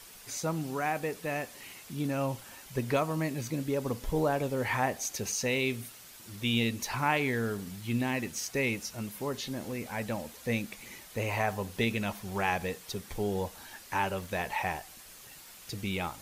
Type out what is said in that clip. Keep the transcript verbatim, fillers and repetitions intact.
some rabbit that, you know, the government is going to be able to pull out of their hats to save the entire United States. Unfortunately, I don't think they have a big enough rabbit to pull out of that hat, to be honest.